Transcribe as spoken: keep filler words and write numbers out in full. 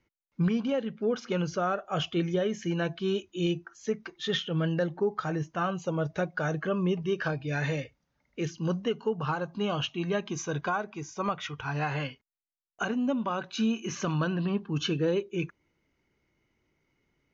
Media reports के अनुसार ऑस्ट्रेलियाई सेना के एक सिख शिष्टमंडल को खालिस्तान समर्थक कार्यक्रम में देखा गया है। इस मुद्दे को भारत ने ऑस्ट्रेलिया की सरकार के समक्ष उठाया है। अरिंदम बागची इस संबंध में पूछे गए एक